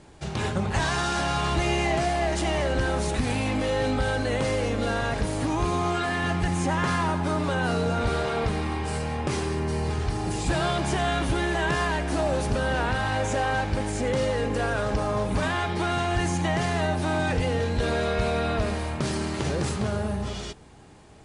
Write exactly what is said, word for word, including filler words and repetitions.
I'm out the edge and I'm screaming my name like a fool at the top of my lungs. Sometimes when I close my eyes I pretend I'm alright, but it's never enough. 'Cause my